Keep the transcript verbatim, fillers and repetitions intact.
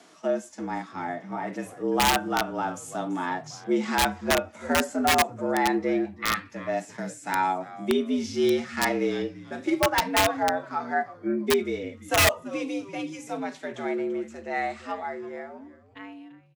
close to my heart, who I just love, love, love so much. We have the personal branding activist herself, B B G Hailey. The people that know her call her B B. So, B B, thank you so much for joining me today. How are you?